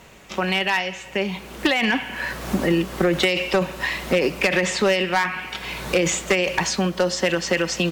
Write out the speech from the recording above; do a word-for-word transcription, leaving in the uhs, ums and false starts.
Poner a este pleno el proyecto eh, que resuelva este asunto cero cero cinco.